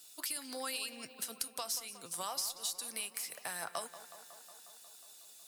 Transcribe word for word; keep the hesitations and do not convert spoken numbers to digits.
Ook heel mooi in, van toepassing was, was toen ik uh, ook